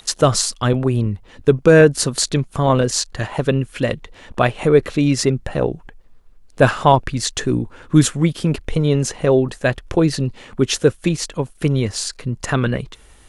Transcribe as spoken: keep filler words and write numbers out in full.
Thus, I ween, the birds of Stymphalus to heaven fled, by Heracles impelled. The harpies too, whose reeking pinions held that poison which the feast of Phineus contaminate,